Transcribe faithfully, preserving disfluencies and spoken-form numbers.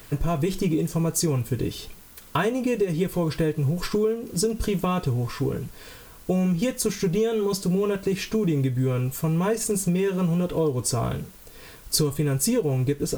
Ein paar wichtige Informationen für dich. Einige der hier vorgestellten Hochschulen sind private Hochschulen. Um hier zu studieren, musst du monatlich Studiengebühren von meistens mehreren hundert Euro zahlen. Zur Finanzierung gibt es